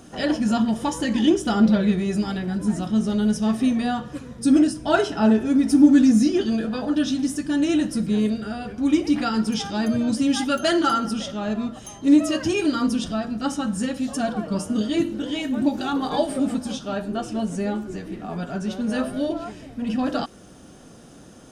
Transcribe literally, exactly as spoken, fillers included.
ehrlich gesagt noch fast der geringste Anteil gewesen an der ganzen Sache, sondern es war vielmehr, zumindest euch alle irgendwie zu mobilisieren, über unterschiedlichste Kanäle zu gehen, äh, Politiker anzuschreiben, muslimische Verbände anzuschreiben, Initiativen anzuschreiben. Das hat sehr viel Zeit gekostet. Reden, Reden, Programme, Aufrufe zu schreiben, das war sehr, sehr viel Arbeit. Also ich bin sehr froh, wenn ich heute